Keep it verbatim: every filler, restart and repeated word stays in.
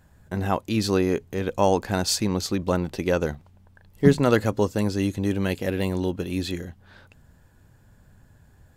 and how easily it, it all kind of seamlessly blended together. Here's another couple of things that you can do to make editing a little bit easier.